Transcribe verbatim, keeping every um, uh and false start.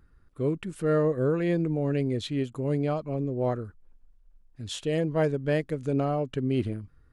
Go to Pharaoh early in the morning as he is going out on the water, and stand by the bank of the Nile to meet him.